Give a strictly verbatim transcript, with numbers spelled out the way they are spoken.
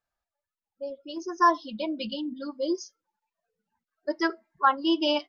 Their faces are hidden behind blue veils, with only their